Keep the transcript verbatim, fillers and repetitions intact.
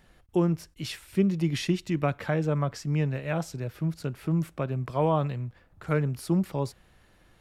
Und ich finde die Geschichte über Kaiser Maximilian der Erste., der fünfzehnhundertfünf bei den Brauern in Köln im Zumpfhaus,